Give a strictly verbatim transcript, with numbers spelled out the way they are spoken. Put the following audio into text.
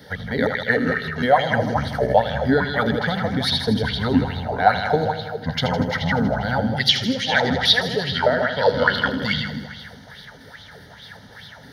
Here are the countries and just know that whole turn turn around. It's